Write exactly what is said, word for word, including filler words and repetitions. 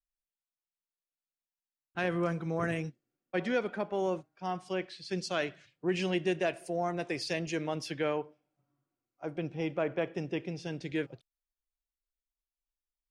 Hi, everyone. Good morning. I do have a couple of conflicts. Since I originally did that form that they sent you months ago, I've been paid by Becton Dickinson to give a